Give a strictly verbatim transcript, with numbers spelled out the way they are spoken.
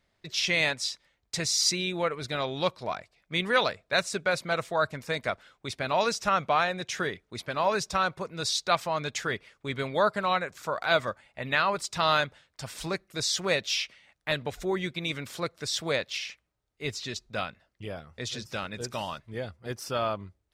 a chance to see what it was going to look like. I mean, really, that's the best metaphor I can think of. We spent all this time buying the tree. We spent all this time putting the stuff on the tree. We've been working on it forever, and now it's time to flick the switch, and before you can even flick the switch, it's just done. Yeah. It's just it's, done. It's, it's gone. Yeah. It's um.